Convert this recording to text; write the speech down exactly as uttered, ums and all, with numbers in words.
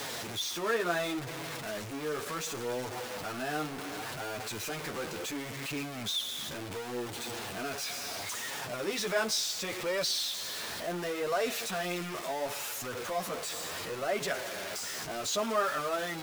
The storyline uh, here, first of all, and then uh, to think about the two kings involved in it. Uh, these events take place in the lifetime of the prophet Elijah, uh, somewhere around